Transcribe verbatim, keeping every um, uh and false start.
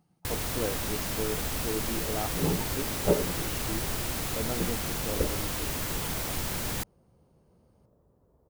Hopefully, this will, will be a lot of issue. But not just